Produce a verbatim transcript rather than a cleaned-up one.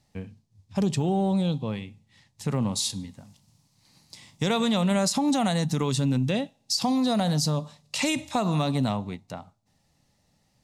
하루 종일 거의 틀어놓습니다. 여러분이 어느 날 성전 안에 들어오셨는데 성전 안에서 케이팝 음악이 나오고 있다.